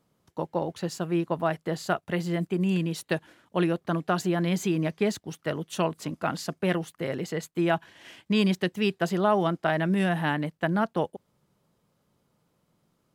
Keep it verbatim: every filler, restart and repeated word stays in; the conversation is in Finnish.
kokouksessa viikonvaihteessa presidentti Niinistö oli ottanut asian esiin ja keskustellut Scholzin kanssa perusteellisesti. Ja Niinistö twiittasi lauantaina myöhään, että NATO